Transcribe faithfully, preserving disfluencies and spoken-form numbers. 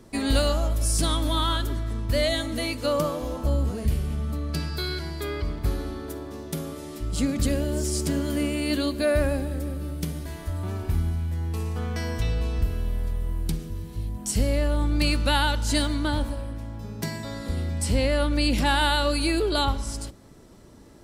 You love someone, then they go away. You're just a little girl. Tell me about your mother. Tell me how you lost